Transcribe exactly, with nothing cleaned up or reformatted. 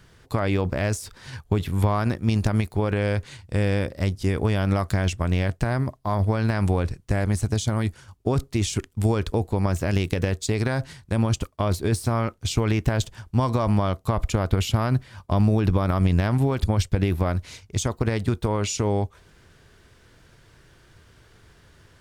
Sokkal jobb ez, hogy van, mint amikor ö, ö, egy olyan lakásban éltem, ahol nem volt. Természetesen, hogy ott is volt okom az elégedettségre, de most az összehasonlítást magammal kapcsolatosan a múltban, ami nem volt, most pedig van. És akkor egy utolsó